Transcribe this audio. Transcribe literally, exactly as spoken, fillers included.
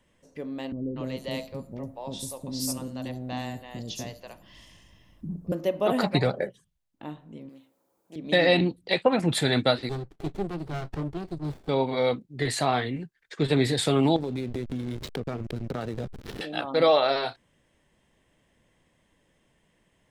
più o meno le idee che ho proposto possano andare bene, eccetera. Ho Contemporaneamente... capito. E, Ah, dimmi, dimmi, dimmi. e- e come funziona in pratica? Tu in pratica completi questo eh, design, scusami se sono nuovo di, di- di questo campo in pratica. Sì, Eh, no, no. però eh,